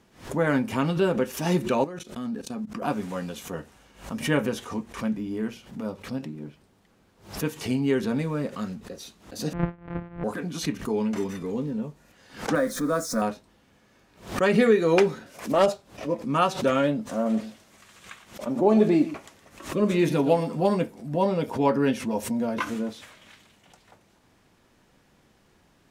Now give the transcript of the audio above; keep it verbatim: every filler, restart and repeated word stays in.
We're in Canada, about five dollars, and it's a, I've been wearing this for, I'm sure I've this coat twenty years, well, twenty years, fifteen years anyway, and it's, it's a working, it just keeps going and going and going, you know. Right, so that's that. Right, here we go, mask, mask down, and I'm going to be, going to be using a one, one and a, one and a quarter inch roughing, guys, for this.